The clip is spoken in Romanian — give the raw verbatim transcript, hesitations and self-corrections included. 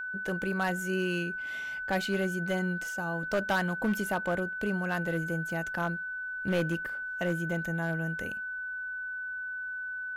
în prima zi ca și rezident sau tot anul? Cum ți s-a părut primul an de rezidențiat ca medic rezident în anul întâi?